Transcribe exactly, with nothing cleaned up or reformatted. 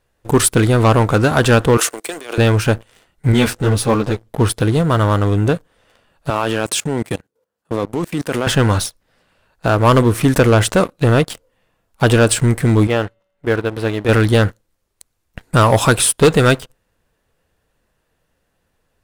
ko'rsatilgan voronkada ajratib olish mumkin. Bu yerda ham o'sha neftni misolida ko'rsatilgan, mana mana bunda ajratish mumkin. Va bu filtrlash emas. Mana bu filtrlashda demak ajratish mumkin bo'lgan, bu yerda bizga berilgan ohak sutda demak